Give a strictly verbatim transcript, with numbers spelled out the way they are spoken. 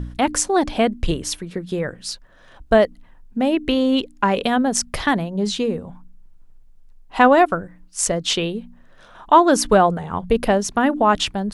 excellent headpiece for your years, but maybe I am as cunning as you." "However," said she, "all is well now, because my watchman